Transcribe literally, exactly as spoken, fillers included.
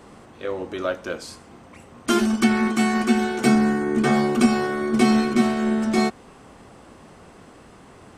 it will be like this.